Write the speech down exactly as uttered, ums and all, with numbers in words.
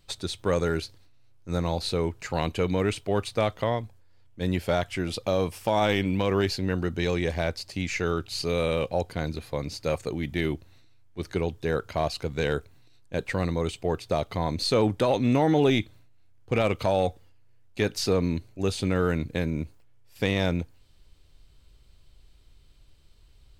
Justice Brothers, and then also Toronto Motorsports dot com, manufacturers of fine motor racing memorabilia, hats, t-shirts, uh, all kinds of fun stuff that we do with good old Derek Koska there at Toronto Motorsports dot com. So Dalton, normally put out a call, get some listener and, and fan